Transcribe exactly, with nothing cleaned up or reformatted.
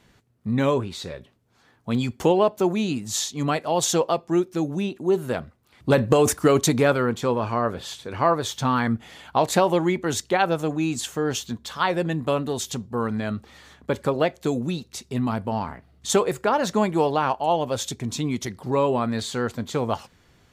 No, he said. When you pull up the weeds, you might also uproot the wheat with them. Let both grow together until the harvest. At harvest time, I'll tell the reapers, gather the weeds first and tie them in bundles to burn them, but collect the wheat in my barn. So if God is going to allow all of us to continue to grow on this earth until the